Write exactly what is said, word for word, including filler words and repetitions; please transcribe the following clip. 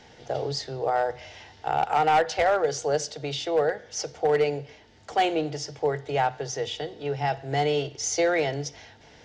those who are uh, on our terrorist list, to be sure, supporting, claiming to support the opposition. You have many Syrians